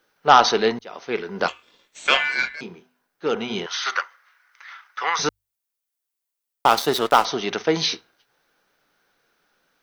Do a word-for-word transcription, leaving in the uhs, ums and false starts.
纳税人缴费人的秘密、个人隐私等，同时大税收大数据的分析。